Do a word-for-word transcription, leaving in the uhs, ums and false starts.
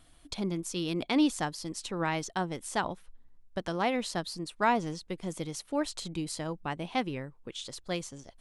tendency in any substance to rise of itself, but the lighter substance rises because it is forced to do so by the heavier, which displaces it.